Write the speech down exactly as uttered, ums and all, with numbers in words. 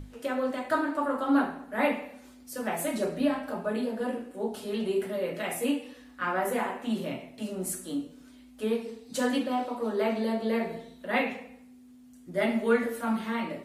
क्या बोलते हैं, कमर पकड़ो कमर, राइट। सो वैसे जब भी आप कबड्डी अगर वो खेल देख रहे हैं तो ऐसे ही आवाजें आती है टीम्स की कि जल्दी पैर पकड़ो, leg leg leg, right, then hold from hand,